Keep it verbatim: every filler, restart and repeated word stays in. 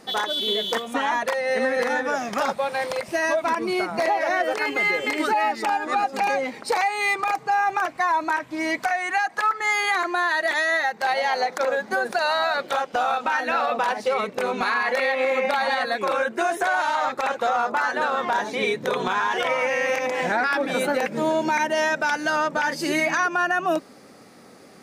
बाकी तुम्हारे पवन मिसे पानीते मिसे सर्वते সেই মতো মাখামাখি কইরা তুমি আমারে দয়াল করতুছ কত ভালোবাসি তোমারে দয়াল করতুছ কত ভালোবাসি তোমারে আমি যে তোমারে ভালোবাসি আমার মুখ